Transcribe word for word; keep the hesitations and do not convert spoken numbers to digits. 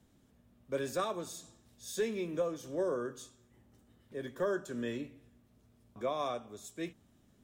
But as I was singing those words, it occurred to me, God was speaking